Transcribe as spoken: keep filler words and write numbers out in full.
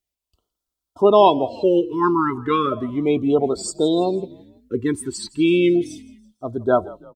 Put on the whole armor of God that you may be able to stand against the schemes of the devil.